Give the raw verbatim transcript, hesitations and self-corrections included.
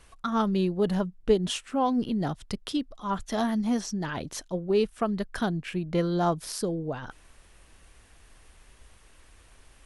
army would have been strong enough to keep Arthur and his knights away from the country they loved so well.